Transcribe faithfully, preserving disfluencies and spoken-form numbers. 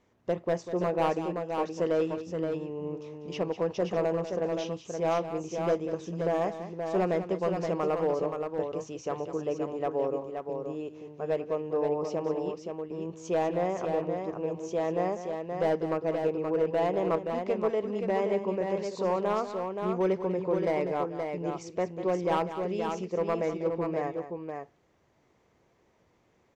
Per questo magari, magari forse lei, forse lei diciamo concentra la nostra amicizia, quindi si dedica su di me solamente quando siamo al lavoro, perché sì, siamo colleghe di lavoro, quindi magari quando siamo lì, siamo lì insieme, abbiamo un turno insieme, vedo magari che mi vuole bene, ma più che volermi bene come persona, mi vuole come collega, quindi rispetto agli altri si trova meglio con me.